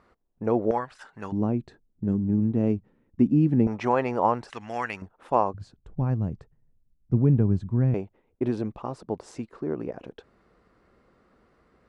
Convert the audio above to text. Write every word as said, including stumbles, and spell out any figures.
No warmth, no light, no noonday, the evening joining on to the morning, fogs, twilight. The window is gray. It is impossible to see clearly at it.